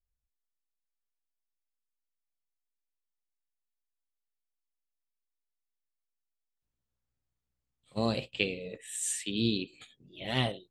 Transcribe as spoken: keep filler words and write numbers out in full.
No, es que sí, genial.